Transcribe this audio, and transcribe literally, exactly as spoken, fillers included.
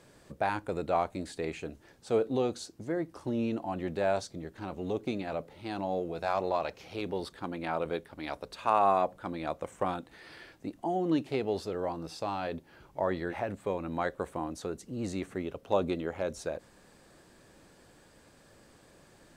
back of the docking station, so it looks very clean on your desk and you're kind of looking at a panel without a lot of cables coming out of it, coming out the top, coming out the front. The only cables that are on the side are your headphone and microphone, so it's easy for you to plug in your headset.